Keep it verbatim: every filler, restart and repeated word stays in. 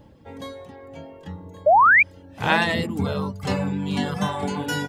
I'd welcome you home.